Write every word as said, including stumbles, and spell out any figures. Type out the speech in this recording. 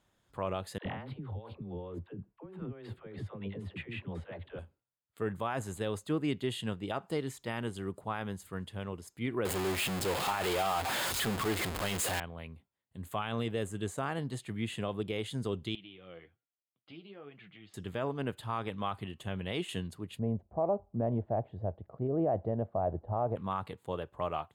products and anti-hawking laws, but both of those focused on the institutional sector. For advisors, there was still the addition of the updated standards and requirements for internal dispute resolutions, or I D R, to improve complaints handling. And finally, there's the design and distribution obligations, or D D O. D D O introduced the development of target market determinations, which means product manufacturers have to clearly identify the target market for their product.